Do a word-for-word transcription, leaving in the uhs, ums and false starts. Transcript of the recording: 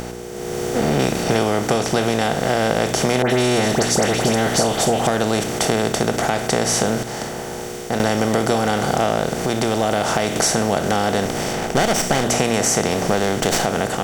you know, we're both living a, a community and just dedicating ourselves wholeheartedly to, to the practice. And and I remember going on, uh, we do a lot of hikes and whatnot, and a lot of spontaneous sitting, whether just having a conversation